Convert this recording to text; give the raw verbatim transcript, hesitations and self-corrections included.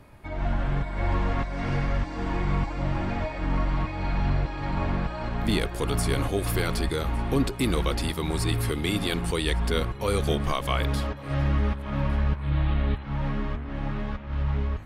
Wir produzieren hochwertige und innovative Musik für Medienprojekte europaweit.